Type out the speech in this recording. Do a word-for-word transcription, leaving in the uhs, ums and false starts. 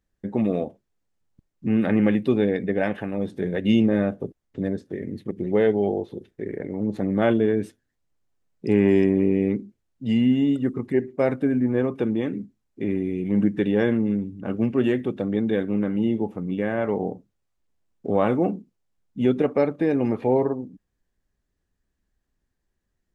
como un animalito de, de granja, ¿no? Este, gallinas, para tener este, mis propios huevos, este, algunos animales. Eh, y yo creo que parte del dinero también eh, lo invertiría en algún proyecto también de algún amigo, familiar o, o algo. Y otra parte, a lo mejor